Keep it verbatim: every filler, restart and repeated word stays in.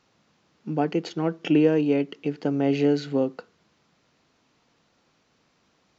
but it's not clear yet if the measures work.